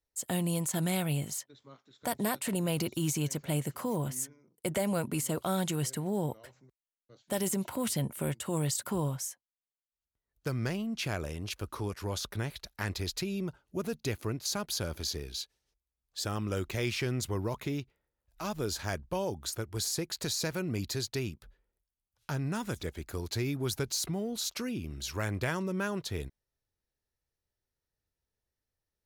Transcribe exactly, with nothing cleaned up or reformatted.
only in some areas. That naturally made it easier to play the course. It then won't be so arduous to walk. That is important for a tourist course. The main challenge for Kurt Rosknecht and his team were the different subsurfaces. Some locations were rocky, others had bogs that were six to seven metres deep. Another difficulty was that small streams ran down the mountain.